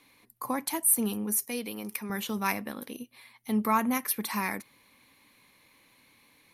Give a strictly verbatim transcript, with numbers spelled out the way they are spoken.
Quartet singing was fading in commercial viability, and Broadnax retired.